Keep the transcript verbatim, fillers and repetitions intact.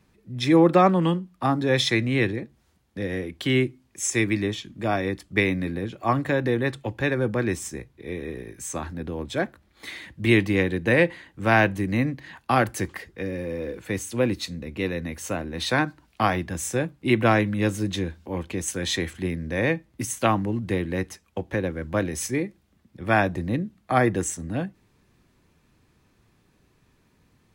Giordano'nun Andrea Chenieri e, ki sevilir, gayet beğenilir. Ankara Devlet Opera ve Balesi e, sahnede olacak. Bir diğeri de Verdi'nin artık e, festival içinde gelenekselleşen Ayda'sı. İbrahim Yazıcı orkestra şefliğinde İstanbul Devlet Opera ve Balesi Verdi'nin Ayda'sını